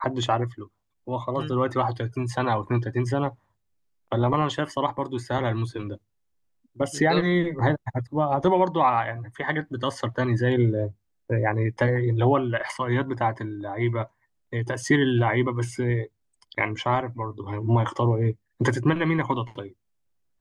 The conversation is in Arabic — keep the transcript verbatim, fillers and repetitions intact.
محدش عارف له. هو خلاص مم. دلوقتي واحد وثلاثين سنة أو اثنين وثلاثين سنة. فلما أنا شايف صلاح برضو يستاهلها الموسم ده. بس بالظبط. يعني هت- هتبقى هتبقى برضو ع- يعني في حاجات بتأثر تاني زي ال يعني تا- اللي هو الإحصائيات بتاعة اللعيبة، إيه، تأثير اللعيبة بس. يعني مش عارف برضو هم يختاروا إيه. أنت تتمنى مين ياخدها طيب؟